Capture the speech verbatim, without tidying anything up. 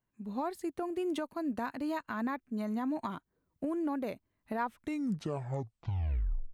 ᱵᱷᱚᱨ ᱥᱤᱛᱩᱝ ᱫᱤᱱ ᱡᱚᱠᱷᱚᱱ ᱫᱟᱜ ᱨᱮᱭᱟᱜ ᱟᱱᱟᱴ ᱧᱮᱞᱧᱟᱢᱚᱜᱼᱟ ᱩᱱ ᱱᱚᱸᱰᱮ ᱨᱟᱯᱷᱴᱤᱝ ᱡᱟᱦᱟᱸ ᱫᱚ